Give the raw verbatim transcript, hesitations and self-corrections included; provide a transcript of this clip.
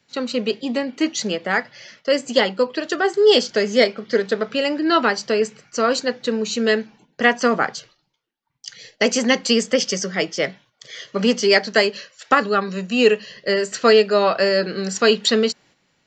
siebie identycznie, tak? To jest jajko, które trzeba znieść, to jest jajko, które trzeba pielęgnować, to jest coś, nad czym musimy pracować. Dajcie znać, czy jesteście, słuchajcie. Bo wiecie, ja tutaj wpadłam w wir swojego, swoich przemyśleń.